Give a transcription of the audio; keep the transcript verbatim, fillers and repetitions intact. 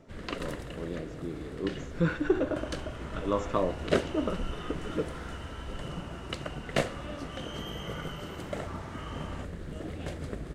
Oh, yeah, it's good. Oops. I lost count.